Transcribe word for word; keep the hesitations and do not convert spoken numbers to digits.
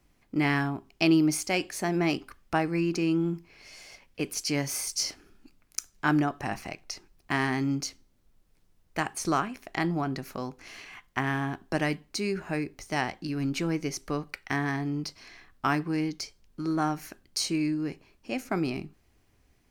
Now, any mistakes I make by reading, it's just, I'm not perfect, and that's life and wonderful. Uh, but I do hope that you enjoy this book, and I would love to hear from you.